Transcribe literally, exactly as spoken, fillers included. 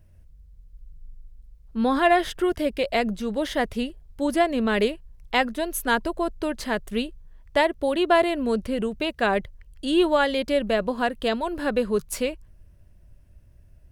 মহারাষ্ট্র থেকে এক যুবসাথী, পূজা নেমাঢ়ে, একজন স্নাতকোত্তর ছাত্রী, তার পরিবারের মধ্যে রুপে কার্ড, ই ওয়ালেটের ব্যবহার কেমনভাবে হচ্ছে।